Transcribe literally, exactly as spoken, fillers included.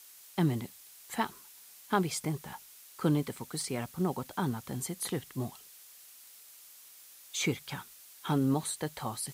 En minut, fem. Han visste inte, kunde inte fokusera på något annat än sitt slutmål. Kyrkan. Han måste ta sig